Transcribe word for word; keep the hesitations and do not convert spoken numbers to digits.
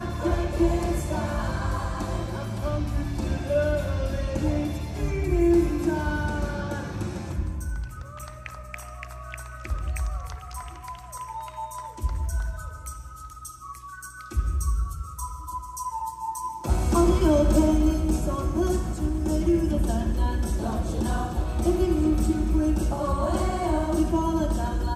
Don't you know? If you need to break away, we call it